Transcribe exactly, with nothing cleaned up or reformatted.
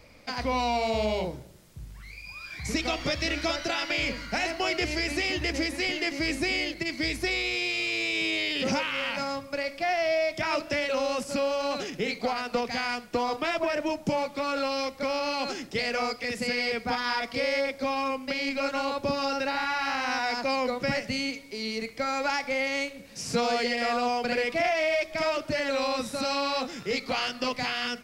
Si competir contra mí es muy difícil, difícil, difícil, difícil. Soy el hombre que cauteloso y cuando canto me vuelvo un poco loco. Quiero que sepa que conmigo no podrá competir con alguien. Soy el hombre que cauteloso y cuando canto